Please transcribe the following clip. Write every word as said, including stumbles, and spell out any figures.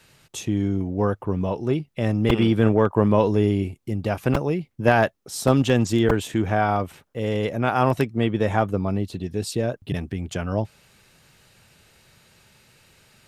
to work remotely and maybe even work remotely indefinitely, that some Gen Zers who have a, and I don't think maybe they have the money to do this yet, again, being general,